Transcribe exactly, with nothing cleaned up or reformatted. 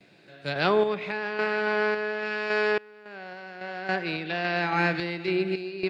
فأوحى إلى عبده